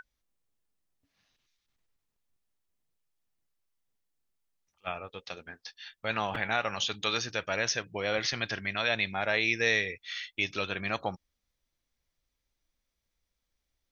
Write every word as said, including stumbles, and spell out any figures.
Claro, totalmente. Bueno, Genaro, no sé entonces si te parece, voy a ver si me termino de animar ahí de y lo termino con